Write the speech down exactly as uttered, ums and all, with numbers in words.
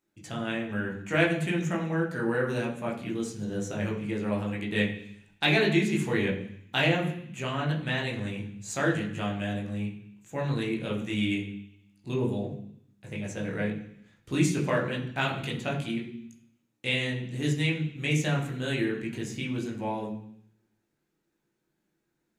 Time or driving to and from work or wherever the fuck you listen to this. I hope you guys are all having a good day. I got a doozy for you. I have John Mattingly, Sergeant John Mattingly, formerly of the Louisville, I think I said it right, Police Department out in Kentucky, and his name may sound familiar because he was involved